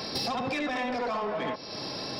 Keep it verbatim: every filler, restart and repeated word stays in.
सबके bank account में